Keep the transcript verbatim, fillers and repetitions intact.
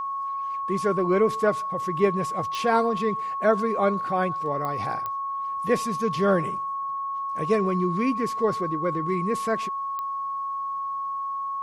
These are the little steps of forgiveness, of challenging every unkind thought I have. This is the journey. Again, when you read this course, whether you're reading this section